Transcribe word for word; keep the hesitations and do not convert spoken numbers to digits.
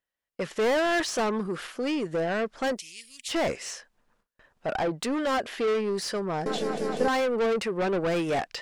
If there are some who flee, there are plenty who chase. But I do not fear you so much that I am going to run away yet.